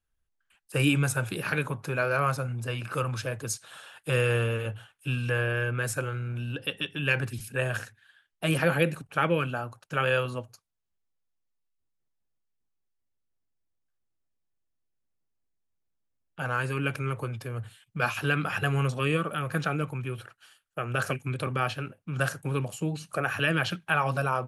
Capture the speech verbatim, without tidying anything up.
زي ايه مثلا؟ في حاجه كنت بلعبها مثلا زي الكار مشاكس، آه ال- مثلا ال- لعبه الفراخ، اي حاجه من الحاجات دي كنت بتلعبها ولا كنت بتلعب ايه بالظبط؟ انا عايز اقول لك ان انا كنت باحلام احلام وانا صغير. انا ما كانش عندنا كمبيوتر، فمدخل كمبيوتر بقى عشان مدخل كمبيوتر مخصوص، وكان احلامي عشان اقعد العب